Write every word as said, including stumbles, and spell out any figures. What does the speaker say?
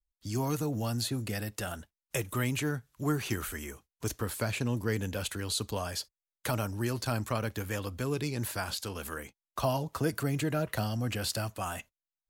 You're the ones who get it done. At Grainger, we're here for you with professional-grade industrial supplies. Count on real-time product availability and fast delivery. Call, click Grainger dot com, or just stop by.